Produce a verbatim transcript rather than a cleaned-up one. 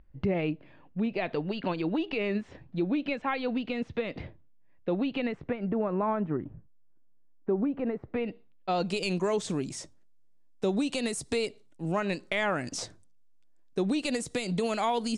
day, week after week. On your weekends, your weekends, how your weekend spent? The weekend is spent doing laundry. The weekend is spent uh, getting groceries. The weekend is spent running errands. The weekend is spent doing all these